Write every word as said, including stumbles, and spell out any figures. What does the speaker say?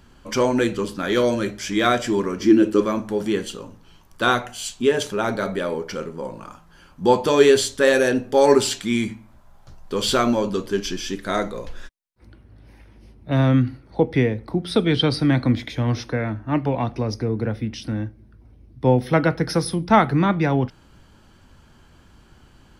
do znajomych, przyjaciół, rodziny, to wam powiedzą, tak, jest flaga biało-czerwona, bo to jest teren Polski. To samo dotyczy Chicago. Um, chłopie, kup sobie czasem jakąś książkę albo atlas geograficzny, bo flaga Teksasu tak ma biało